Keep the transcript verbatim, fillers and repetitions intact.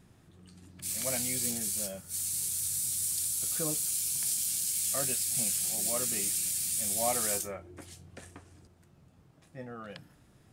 And what I'm using is uh, acrylic artist paint, or water-based, and water as a thinner rim.